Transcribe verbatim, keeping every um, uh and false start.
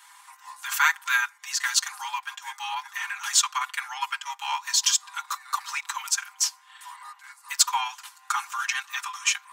The fact that these guys can roll up into a ball and an isopod can roll up into a ball is just a c- complete coincidence. It's called convergent evolution.